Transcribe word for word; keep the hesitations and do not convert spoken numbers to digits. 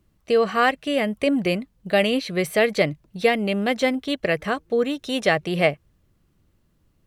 त्योहार के अंतिम दिन गणेश विसर्जन या निमज्जन की प्रथा पूरी की जाती है।